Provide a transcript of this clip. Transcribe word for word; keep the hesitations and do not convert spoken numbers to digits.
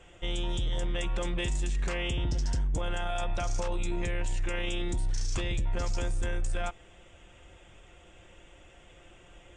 and make them bitches cream. When I up that pole, you hear screams. Big pimpin' since I